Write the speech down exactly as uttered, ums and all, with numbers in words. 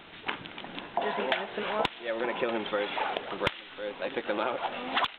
Is he innocent one? Yeah, we're gonna kill him first. We're him first. I picked him out.